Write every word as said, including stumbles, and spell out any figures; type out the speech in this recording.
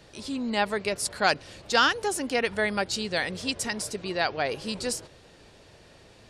He never gets crud. John doesn't get it very much either, and he tends to be that way. He just